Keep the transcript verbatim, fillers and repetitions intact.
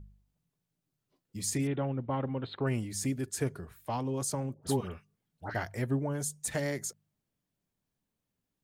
You see it on the bottom of the screen. You see the ticker. Follow us on Twitter. I got everyone's tags